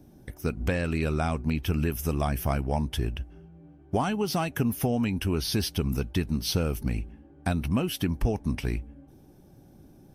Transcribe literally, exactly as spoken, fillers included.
that barely allowed me to live the life I wanted? Why was I conforming to a system that didn't serve me? And most importantly,